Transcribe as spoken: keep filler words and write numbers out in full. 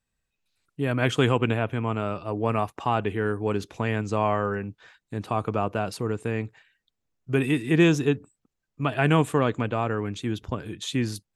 Yeah, I'm actually hoping to have him on a, a one-off pod to hear what his plans are and and talk about that sort of thing. But it, it is it. My, I know for like my daughter when she was playing, she's